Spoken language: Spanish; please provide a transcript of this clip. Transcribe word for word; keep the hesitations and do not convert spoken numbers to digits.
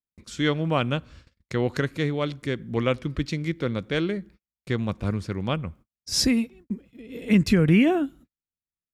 acción humana que vos crees que es igual que volarte un pichinguito en la tele que matar a un ser humano. Sí, en teoría